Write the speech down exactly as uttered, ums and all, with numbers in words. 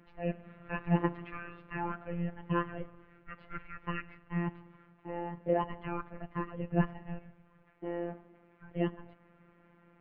It's not if you have to chase Derek or Nathaniel. It's if you think that uh, either Derek or Nathaniel will both of them uh, you like it.